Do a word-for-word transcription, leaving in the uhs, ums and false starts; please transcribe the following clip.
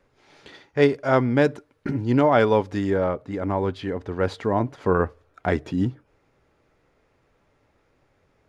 Hey, um, Med, you know I love the uh, the analogy of the restaurant for I T.